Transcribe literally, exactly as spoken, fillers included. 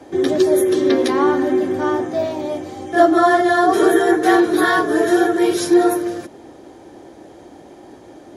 जो सस्ती राह दिखाते हैं, तो बोलो गुरु ब्रह्मा गुरु विष्णु।